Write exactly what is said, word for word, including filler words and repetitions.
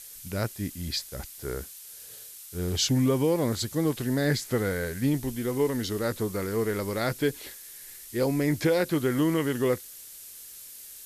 dati Istat. Eh, sul lavoro, nel secondo trimestre l'input di lavoro misurato dalle ore lavorate è aumentato dell'uno virgola